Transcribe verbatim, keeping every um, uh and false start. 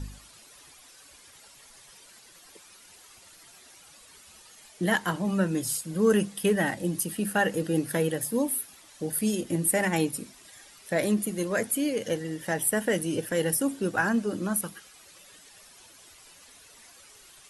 لا، هم مش دورك كده. انت في فرق بين فيلسوف وفي انسان عادي. فانت دلوقتي الفلسفة دي، الفيلسوف بيبقى عنده نسق.